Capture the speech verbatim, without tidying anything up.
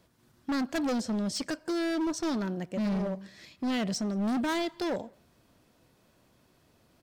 まあ多分その視覚もそうなんだけど、うん、いわゆるその見栄えと